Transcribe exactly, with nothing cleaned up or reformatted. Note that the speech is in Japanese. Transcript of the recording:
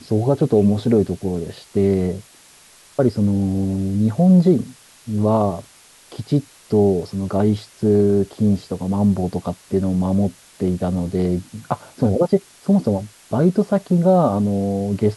そこがちょっと面白いところでして、やっぱりその、日本人は、きちっと、その外出禁止とか、マンボウとかっていうのを守っていたので、あ、そう、私、そもそも、バイト先が、あの、ゲス